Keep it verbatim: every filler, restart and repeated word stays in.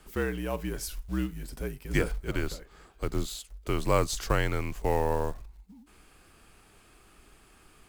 fairly obvious route you have to take, isn't yeah, it? Yeah, it okay. is. Like there's there's lads training for